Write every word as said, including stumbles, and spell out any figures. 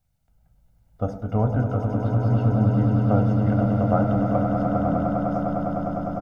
Das bedeutet, dass die Versicherung jedenfalls ihrer Verwaltung beantragt.